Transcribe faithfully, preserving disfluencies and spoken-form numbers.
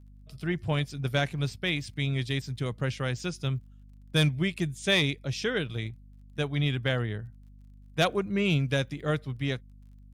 the three points in the vacuum of space being adjacent to a pressurized system, then we could say assuredly that we need a barrier. That would mean that the Earth would be a